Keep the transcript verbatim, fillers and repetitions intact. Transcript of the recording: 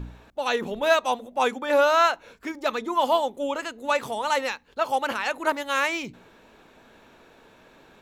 ปล่อยผมเถอะปล่อยปล่อยกูไปเถอะคืออย่ามายุ่งกับห้องของกูถ้าเกิดกูไว้ของอะไรเนี่ยแล้วของมันหายแล้วกูทำยังไง